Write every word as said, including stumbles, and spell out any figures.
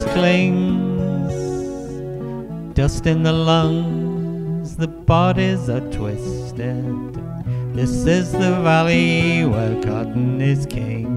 clings, dust in the lungs, the bodies are twisted. This is the valley where cotton is king.